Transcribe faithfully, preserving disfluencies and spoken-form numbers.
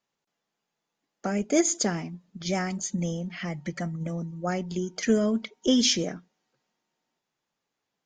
By this time, Jiang's name had become known widely throughout Asia.